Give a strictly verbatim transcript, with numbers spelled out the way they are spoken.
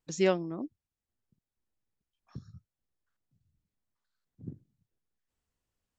versión, ¿no?